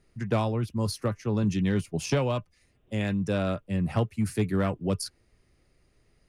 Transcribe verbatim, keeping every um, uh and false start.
dollars, most structural engineers will show up and uh, and help you figure out what's